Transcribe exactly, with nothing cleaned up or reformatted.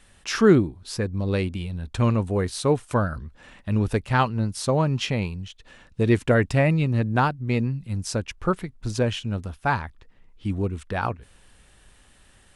"True," said Milady in a tone of voice so firm, and with a countenance so unchanged, that if D'Artagnan had not been in such perfect possession of the fact, he would have doubted.